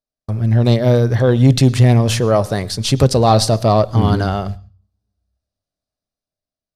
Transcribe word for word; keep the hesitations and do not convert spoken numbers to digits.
and her name, uh, her YouTube channel is Sherelle Thinks, and she puts a lot of stuff out mm-hmm. on uh,